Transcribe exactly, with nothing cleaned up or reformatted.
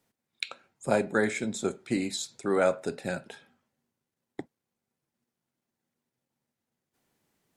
Vibrations of peace throughout the tent.